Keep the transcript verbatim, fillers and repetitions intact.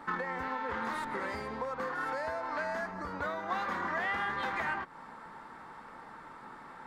Down and you scream, but it felt like 'cause no one around. You got